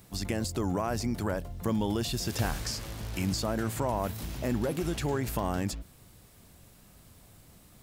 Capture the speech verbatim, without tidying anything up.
against the rising threat from malicious attacks, insider fraud, and regulatory fines